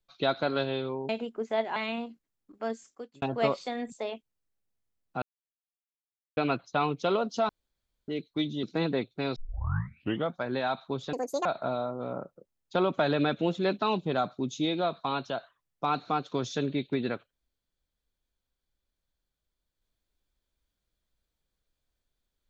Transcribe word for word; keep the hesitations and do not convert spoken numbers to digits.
क्या कर रहे हो? मैं ठीक हूँ सर। आए बस कुछ मैं तो क्वेश्चन से। एकदम अच्छा हूँ। चलो अच्छा, एक क्विज जीतते हैं, देखते हैं उसका। पहले आप क्वेश्चन पूछिएगा। चलो पहले मैं पूछ लेता हूँ, फिर आप पूछिएगा। पांच पांच पांच क्वेश्चन की क्विज रख।